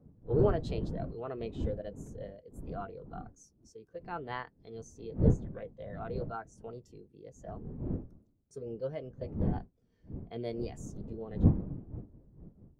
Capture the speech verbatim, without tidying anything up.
But we want to change that. We want to make sure that it's uh, it's the audio box. So you click on that, and you'll see it listed right there, audio box twenty-two V S L. So we can go ahead and click that. And then, yes, you do want to